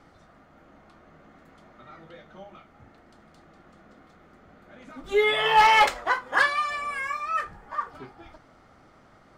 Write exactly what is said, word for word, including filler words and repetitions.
And that'll be a corner. And he's up. Yeah!